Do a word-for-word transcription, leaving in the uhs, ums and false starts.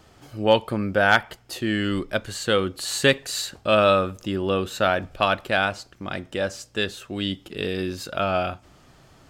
Welcome back to episode six of the Low Side Podcast. My guest this week is uh,